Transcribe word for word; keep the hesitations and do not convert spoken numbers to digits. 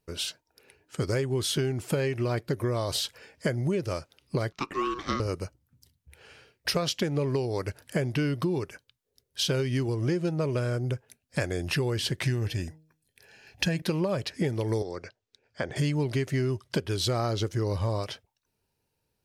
for they will soon fade like the grass, and wither like the green herb. Trust in the Lord, and do good, so you will live in the land and enjoy security. Take delight in the Lord, and he will give you the desires of your heart.